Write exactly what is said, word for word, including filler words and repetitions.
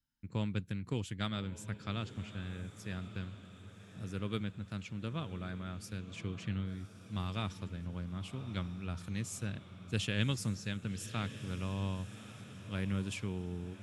במקום בנטנקור, שגם היה במשחק חלש, כמו שציינתם, אז זה לא באמת נתן שום דבר, אולי אם היה עושה איזשהו שינוי מערך, אז היינו רואים משהו, גם להכניס, זה שאמרסון סיים את המשחק ולא ראינו איזשהו